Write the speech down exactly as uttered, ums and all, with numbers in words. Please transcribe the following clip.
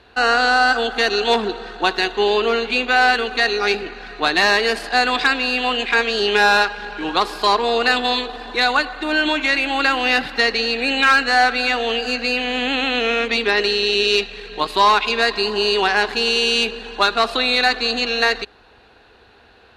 كالمهل وتكون الجبال كالعهن ولا يسأل حميم حميما يبصرونهم يود المجرم لو يفتدي من عذاب يومئذ ببنيه وصاحبته وأخيه وفصيلته التي